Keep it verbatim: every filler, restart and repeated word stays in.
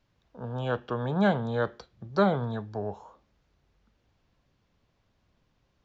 нет у меня нет дай мне бог